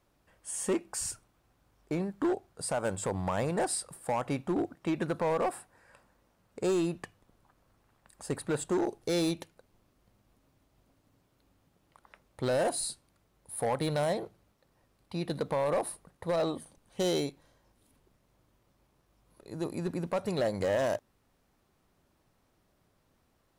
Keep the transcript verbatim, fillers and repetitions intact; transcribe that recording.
six into seven. So minus forty-two t to the power of eight. six plus two, eight. Plus forty-nine t to the power of twelve. Hey, இது இது இது பாத்தீங்களா இங்க